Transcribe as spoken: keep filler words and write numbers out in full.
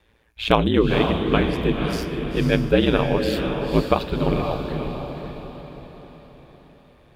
Charlie Oleg, Miles Davis et même Diana Ross repartent dans les rangs.